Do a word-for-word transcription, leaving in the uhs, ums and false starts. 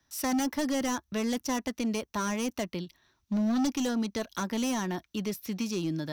സനഘഗര വെള്ളച്ചാട്ടത്തിന്റെ താഴേത്തട്ടിൽ മൂന്ന് കിലോമീറ്റർ അകലെയാണ് ഇത് സ്ഥിതി ചെയ്യുന്നത്.